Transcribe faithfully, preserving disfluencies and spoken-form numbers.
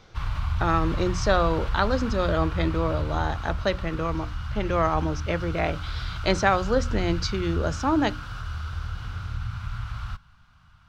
Um, and so I listen to it on Pandora a lot. I play Pandora Pandora almost every day. And so I was listening to a song that